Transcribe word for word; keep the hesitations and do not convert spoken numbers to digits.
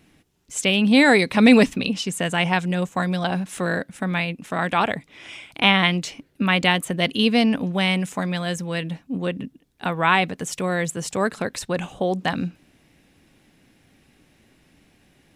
staying here or you're coming with me. She says, I have no formula for, for my for our daughter. And my dad said that even when formulas would would arrive at the stores, the store clerks would hold them